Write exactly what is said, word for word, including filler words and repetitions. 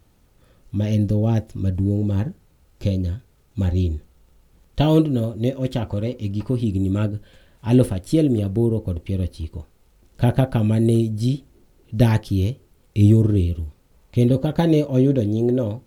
ma en dho wath maduong' mar Kenya Marine. Taond no ne ochakore e giko higni mag aluf achiel mia aboro kod piero ochiko kaka kama ne ji dakie e yor reru, kendo kaka ne oyudo nying no